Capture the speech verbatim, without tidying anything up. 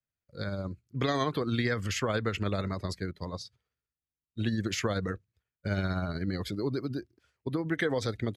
Eh, bland annat då Lev Schreiber, som jag lärde mig att han ska uttalas. Liv Schreiber eh, är med också. Och, det, och, det, och då brukar det vara så att man